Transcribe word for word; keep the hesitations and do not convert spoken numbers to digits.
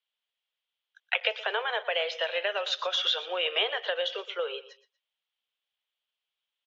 Aquest fenomen apareix darrere dels cossos en moviment a través d'un fluid.